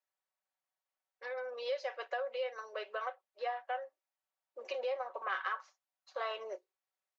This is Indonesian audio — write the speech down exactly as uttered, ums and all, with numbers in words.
Mmm, iya siapa tahu dia emang baik banget, ya kan, mungkin dia emang pemaaf, selain